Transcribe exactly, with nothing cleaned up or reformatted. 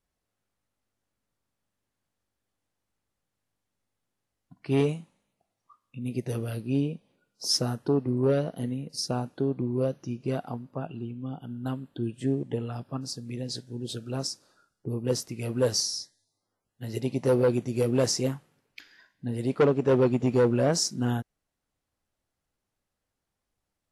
Oke, ini kita bagi satu, dua, ini satu, dua, tiga, empat, lima, enam, tujuh, delapan, sembilan, sepuluh, sebelas, dua belas, tiga belas. Nah, jadi kita bagi tiga belas ya. Nah, jadi kalau kita bagi tiga belas, nah